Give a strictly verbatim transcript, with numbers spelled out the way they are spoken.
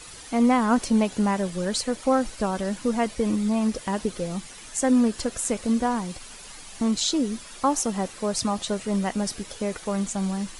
And now, to make the matter worse, her fourth daughter, who had been named Abigail, suddenly took sick and died. And she also had four small children that must be cared for in some way.